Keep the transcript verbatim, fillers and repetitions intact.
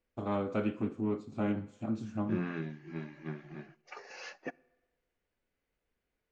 äh, da die Kultur zu teilen, sich anzuschauen. Mhm, mhm, mhm.